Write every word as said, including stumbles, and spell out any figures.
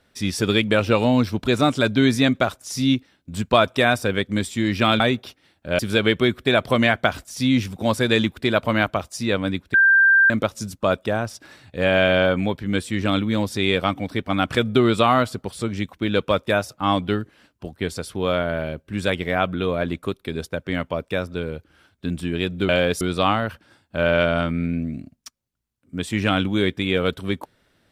C'est Cédric Bergeron. Je vous présente la deuxième partie du podcast avec M. Jean Laïc. Euh, si vous n'avez pas écouté la première partie, je vous conseille d'aller écouter la première partie avant d'écouter la deuxième partie du podcast. Euh, moi puis M. Jean-Louis, on s'est rencontrés pendant près de deux heures. C'est pour ça que j'ai coupé le podcast en deux pour que ça soit plus agréable là, à l'écoute que de se taper un podcast de, d'une durée de deux, euh, deux heures. Euh, M. Jean-Louis a été retrouvé